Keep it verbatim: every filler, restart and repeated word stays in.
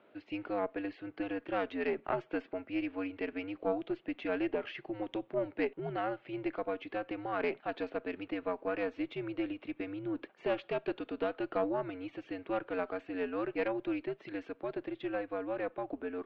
Susțin că apele sunt în retragere. Astăzi, pompierii vor interveni cu autospeciale, dar și cu motopompe, una fiind de capacitate mare. Aceasta permite evacuarea zece mii de litri pe minut. Se așteaptă totodată ca oamenii să se întoarcă la casele lor, iar autoritățile să poată trece la evaluarea pagubelor